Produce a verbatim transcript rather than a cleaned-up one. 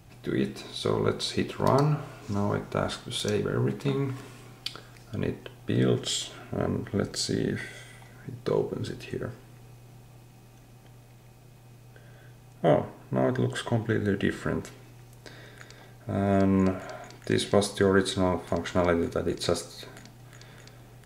to it. So let's hit run. Now it asks to save everything and it builds, and let's see if it opens it here. Oh, now it looks completely different. And this was the original functionality, that it just